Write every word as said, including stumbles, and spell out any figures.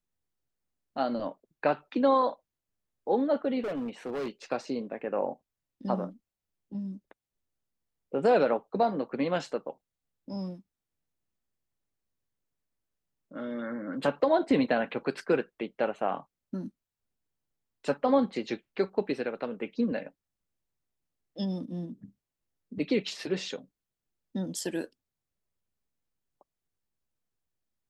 あの、楽器の音楽理論にすごい近しいんだけど、多分。うんうん、例えばロックバンド組みましたと。うん。うーん、チャットモンチーみたいな曲作るって言ったらさ、うん、チャットモンチーじゅっきょくコピーすれば多分できんだよ。うんうん。できる気するっしょ。うん、する。